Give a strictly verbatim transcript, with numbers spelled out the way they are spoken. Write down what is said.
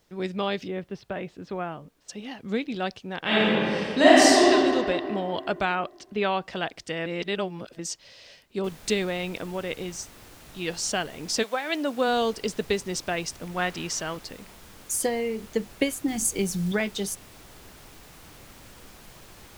with my view of the space as well. So yeah, really liking that. And let's talk a little bit more about the R Collective, the little is you're doing and what it is you're selling. So where in the world is the business based and where do you sell to? So the business is registered